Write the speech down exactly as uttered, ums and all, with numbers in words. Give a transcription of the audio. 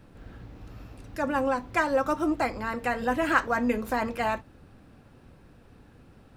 กำลังรักกันแล้วก็เพิ่งแต่งงานกันแล้วถ้าหากวันหนึ่งแฟนแก